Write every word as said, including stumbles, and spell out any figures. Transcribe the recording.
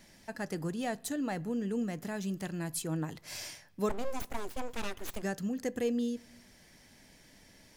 categoria cel mai bun lungmetraj internațional. Vorbim despre un film care a câștigat multe premii,